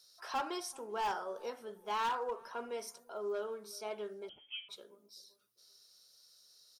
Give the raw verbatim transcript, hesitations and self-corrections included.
comest well, if thou comest alone, said misfortunes.